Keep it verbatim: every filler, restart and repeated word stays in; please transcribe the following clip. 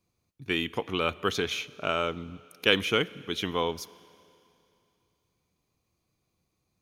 the popular British um, game show, which involves